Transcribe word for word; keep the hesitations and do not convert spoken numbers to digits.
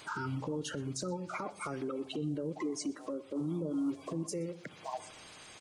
行過長洲黑牌路見到電視台訪問姑姐